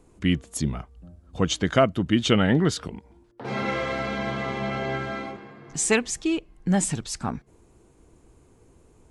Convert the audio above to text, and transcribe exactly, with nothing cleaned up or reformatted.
pitcima. Hoćete kartu pića na engleskom? Srpski na srpskom.